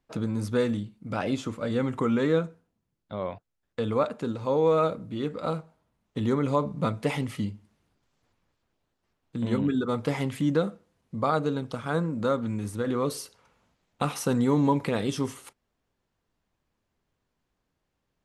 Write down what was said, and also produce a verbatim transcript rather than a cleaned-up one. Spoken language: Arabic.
بالنسبة لي بعيشه في أيام الكلية، اه. الوقت اللي هو بيبقى اليوم اللي هو بمتحن فيه. اليوم امم. اللي بمتحن فيه ده بعد الامتحان ده بالنسبة لي بص، أحسن يوم ممكن أعيشه في